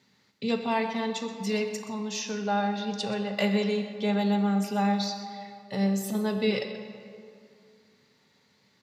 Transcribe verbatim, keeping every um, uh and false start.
Yaparken çok direkt konuşurlar, hiç öyle eveleyip gevelemezler. Ee, sana bir